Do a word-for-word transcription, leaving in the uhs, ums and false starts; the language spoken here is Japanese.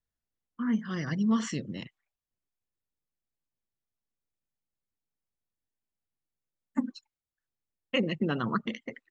はいはい、ありますよね。変な変な名前。